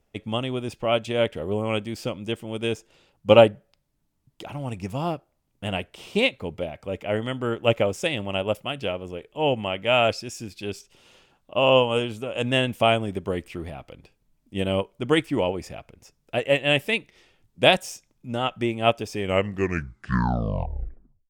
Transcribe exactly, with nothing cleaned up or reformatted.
make money with this project, or I really want to do something different with this, but I, I don't want to give up, and I can't go back. Like I remember, like I was saying, when I left my job, I was like, oh my gosh, this is just, oh, there's the, and then finally the breakthrough happened. You know, the breakthrough always happens. I, and I think that's not being out there saying, I'm going to